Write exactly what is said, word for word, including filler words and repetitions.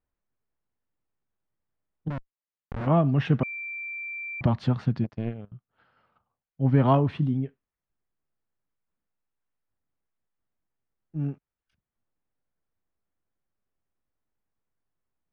Ah, moi, je sais pas, partir cet été, heu, on verra au feeling. Mmh.